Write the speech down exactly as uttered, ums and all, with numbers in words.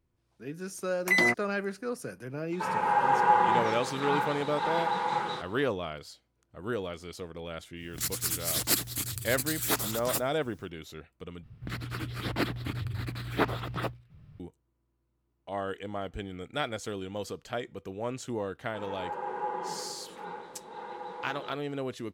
They just uh, they just don't have your skill set. They're not used to it. You know what else is really funny about that? I realize, I realized this over the last few years booking jobs. Every no, not every producer, but a are, in my opinion, not necessarily the most uptight, but the ones who are kind of like, I don't, I don't even know what you would